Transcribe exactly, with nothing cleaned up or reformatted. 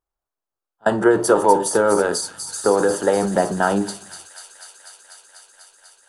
Hundreds of observers saw the flame that night.